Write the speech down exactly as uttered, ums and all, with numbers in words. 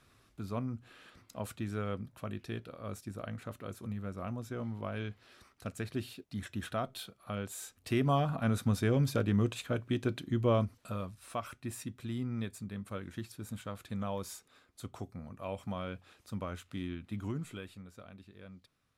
besonnen auf diese Qualität, als diese Eigenschaft als Universalmuseum, weil tatsächlich die, die Stadt als Thema eines Museums ja die Möglichkeit bietet, über äh, Fachdisziplinen, jetzt in dem Fall Geschichtswissenschaft, hinaus zu gucken und auch mal zum Beispiel die Grünflächen, das ist ja eigentlich eher ein